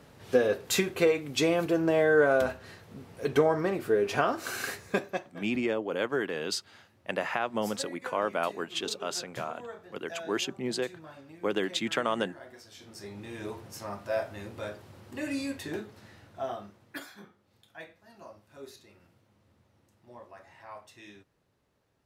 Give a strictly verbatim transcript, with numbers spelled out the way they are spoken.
The two keg jammed in their uh, dorm mini fridge, huh? Media, whatever it is, and to have moments that we carve out where it's just us and God, whether it's worship music, whether it's you turn on the... I guess I shouldn't say new, it's not that new, but new to YouTube. Um, I planned on posting more of like how to